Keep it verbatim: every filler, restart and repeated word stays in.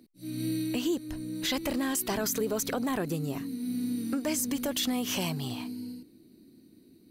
há í pé. Šetrná starostlivosť od narodenia. Bez zbytočnej chémie.